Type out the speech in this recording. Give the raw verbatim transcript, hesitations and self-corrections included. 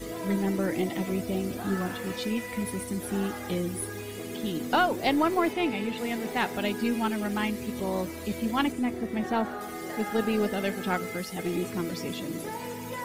Remember, in everything you want to achieve, consistency is key. Oh, and one more thing. I usually end with that, but I do want to remind people, if you want to connect with myself, with Libby, with other photographers having these conversations,